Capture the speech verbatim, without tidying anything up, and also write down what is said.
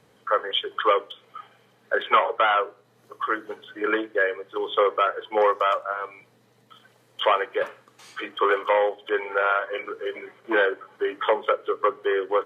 Premiership clubs. It's not about recruitment to the elite game. It's also about. It's more about um, trying to get people involved in, uh, in, in you know, the concept of rugby,